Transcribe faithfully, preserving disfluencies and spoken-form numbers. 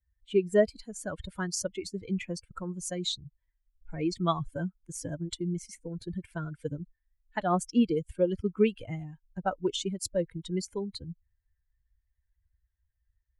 She exerted herself to find subjects of interest for conversation, praised Martha, the servant whom Missus Thornton had found for them, had asked Edith for a little Greek air, about which she had spoken to Miss Thornton.